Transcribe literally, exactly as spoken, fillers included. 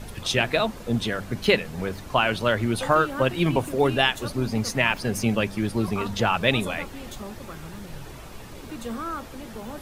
Pacheco and Jerick McKinnon. With Clyde-Helaire, he was hurt, but even before that was losing snaps, and it seemed like he was losing his job anyway.